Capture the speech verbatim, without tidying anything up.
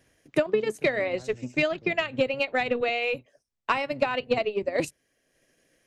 don't be discouraged. If you feel like you're not getting it right away, I haven't got it yet either.